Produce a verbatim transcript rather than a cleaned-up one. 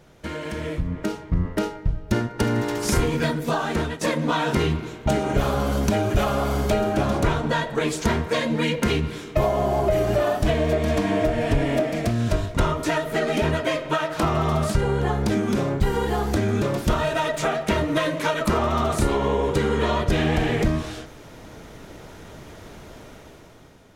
See them fly on a ten-mile heat. Do-da, do-da, do-da, round that racetrack, then repeat. Oh, do-da, hey. Long-tail filly and a big black horse. Do-da, do-da, do-da, do-da, fly that track and then cut across. Oh, do-da, day.